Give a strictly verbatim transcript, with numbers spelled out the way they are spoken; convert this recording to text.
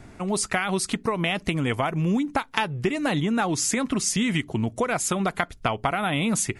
São os carros que prometem levar muita adrenalina ao centro cívico, no coração da capital paranaense,